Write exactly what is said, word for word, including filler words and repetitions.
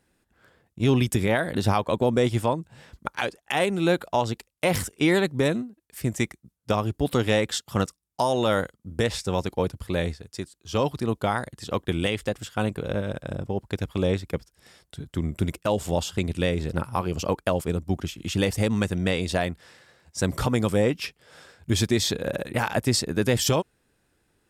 Heel literair, dus daar hou ik ook wel een beetje van. Maar uiteindelijk, als ik echt eerlijk ben, vind ik de Harry Potter reeks gewoon het allerbeste wat ik ooit heb gelezen. Het zit zo goed in elkaar. Het is ook de leeftijd waarschijnlijk uh, uh, waarop ik het heb gelezen. Ik heb het to- toen, toen ik elf was, ging het lezen. Nou, Harry was ook elf in het boek, dus je, je leeft helemaal met hem mee in zijn, zijn coming of age. Dus het is, uh, ja, het is, het heeft zo